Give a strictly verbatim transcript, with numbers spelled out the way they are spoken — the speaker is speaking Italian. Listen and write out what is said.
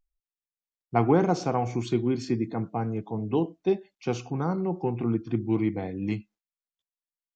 La guerra sarà un susseguirsi di campagne condotte ciascun anno contro le tribù ribelli.